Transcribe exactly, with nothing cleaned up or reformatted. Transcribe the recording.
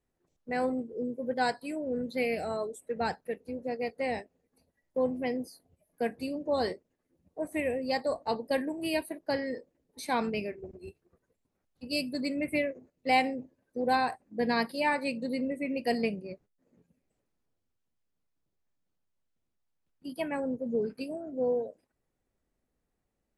मैं उन उनको बताती हूँ, उनसे अ, उस पर बात करती हूँ, क्या कहते हैं, कॉन्फ्रेंस करती हूँ कॉल। और फिर या तो अब कर लूंगी या फिर कल शाम में कर लूंगी, क्योंकि एक दो दिन में फिर प्लान पूरा बना के आज एक दो दिन में फिर निकल लेंगे। ठीक है, मैं उनको बोलती हूँ, वो